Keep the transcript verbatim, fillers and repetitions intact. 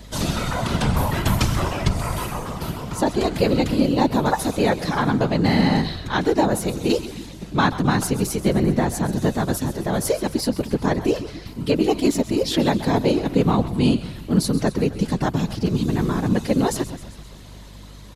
සතියක් ගෙවිලා ගිහිල්ලා තවත් සතියක් ආරම්භ වෙන අද දවසේදී මාර්තු මාසයේ විසි දෙවන වෙනිදා සඳුදා දවස් හත දවසේ අපි සුපුරුදු පරිදි ගෙවිලා ගිය සතියේ ශ්‍රී ලංකාවේ අපේ මව්භූමි උණුසුම් තත්ත්වෙත් කතා බහ කිරීම එහෙමනම් ආරම්භ කරනවා.